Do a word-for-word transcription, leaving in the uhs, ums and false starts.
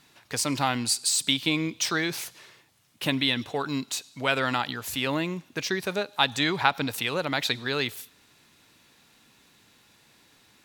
Because sometimes speaking truth can be important whether or not you're feeling the truth of it. I do happen to feel it. I'm actually really